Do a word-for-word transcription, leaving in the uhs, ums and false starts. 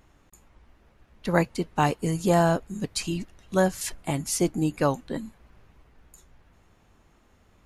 Directed by Ilya Matylov and Sidney Golden.